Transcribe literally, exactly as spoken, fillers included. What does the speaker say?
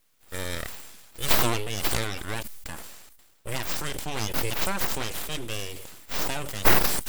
uh, it's going to be a daily record. We have three point, the first place should be focused